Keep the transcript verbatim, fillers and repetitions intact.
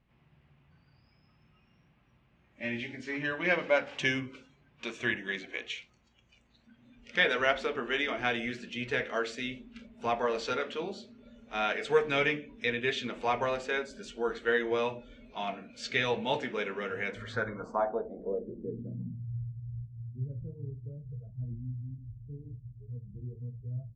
And as you can see here, we have about two to three degrees of pitch. Okay, that wraps up our video on how to use the G-Tech R C fly barless setup tools. Uh, it's worth noting, in addition to fly barless heads, this works very well on scale multi-bladed rotor heads for setting the cyclic and collective pitch. We have several requests about how to use these tools. We hope the video helps you out.